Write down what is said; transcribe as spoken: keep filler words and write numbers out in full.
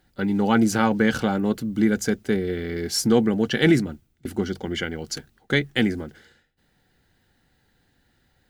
אני נורא נזהר באיך לענות בלי לצאת אה, סנוב, למרות שאין לי זמן לפגוש את כל מי שאני רוצה, אוקיי? אין לי זמן.